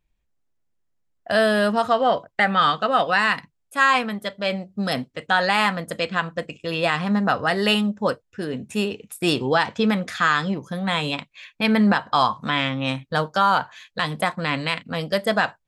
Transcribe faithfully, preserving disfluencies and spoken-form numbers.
เออเพราะเขาบอกแต่หมอก็บอกว่าใช่มันจะเป็นเหมือนตอนแรกมันจะไปทำปฏิกิริยาให้มันแบบว่าเร่งผดผื่นที่สิวอะที่มันค้างอยู่ข้างในอะให้มันแบบออกมาไงแล้วก็หลังจากนั้นน่ะมันก็จะแบบ